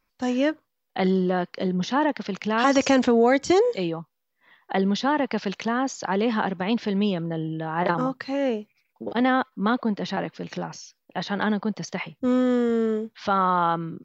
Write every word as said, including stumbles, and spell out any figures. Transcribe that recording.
طيب المشاركة في الكلاس هذا كان في وورتن؟ أيوه المشاركة في الكلاس عليها أربعين بالمية من العلامة. أوكي. وأنا ما كنت أشارك في الكلاس عشان أنا كنت أستحي. مم. ف